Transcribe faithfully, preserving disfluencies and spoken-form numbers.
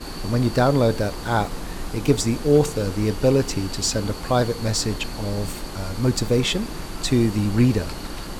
And when you download that app, it gives the author the ability to send a private message of uh, motivation to the reader.